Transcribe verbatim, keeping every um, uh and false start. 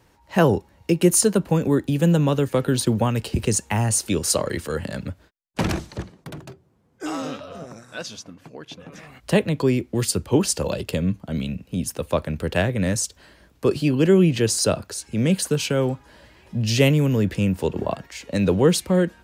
Hell, it gets to the point where even the motherfuckers who want to kick his ass feel sorry for him. That's just unfortunate. Technically, we're supposed to like him. I mean, he's the fucking protagonist. But he literally just sucks. He makes the show genuinely painful to watch. And the worst part